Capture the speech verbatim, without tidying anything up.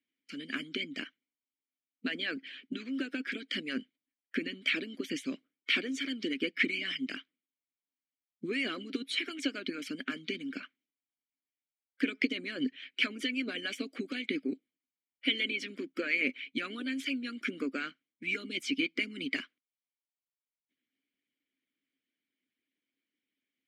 더는 안 된다. 만약 누군가가 그렇다면 그는 다른 곳에서 다른 사람들에게 그래야 한다. 왜 아무도 최강자가 되어서는 안 되는가? 그렇게 되면 경쟁이 말라서 고갈되고 헬레니즘 국가의 영원한 생명 근거가 위험해지기 때문이다.